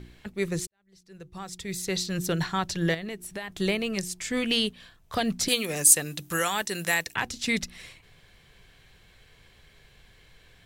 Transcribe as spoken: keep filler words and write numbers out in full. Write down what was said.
We've established in the past two sessions on how to learn. It's that learning is truly continuous and broad, and that attitude